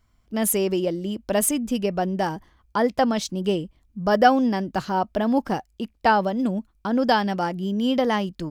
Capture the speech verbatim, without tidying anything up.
ರತ್ನಸೇವೆಯಲ್ಲಿ ಪ್ರಸಿದ್ಧಿಗೆ ಬಂದ ಅಲ್ತಮಷ್‌ನಿಗೆ ಬದೌನ್‌ನಂತಹ ಪ್ರಮುಖ ಇಕ್ಟಾವನ್ನು ಅನುದಾನವಾಗಿ ನೀಡಲಾಯಿತು.